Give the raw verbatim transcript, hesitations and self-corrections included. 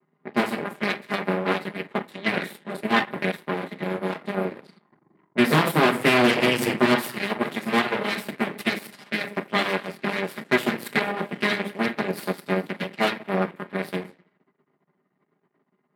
It doesn't reflect how the law to be put to use was not useful to do what does. There's also a fairly easy boss here, which is not always a good test if the player has gained sufficient skill with the game's weapons system to be capable of progressing.